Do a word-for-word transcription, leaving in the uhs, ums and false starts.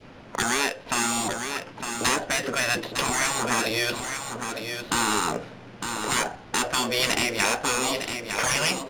Alright, so that's basically the tutorial values of F O V and A V I trailing.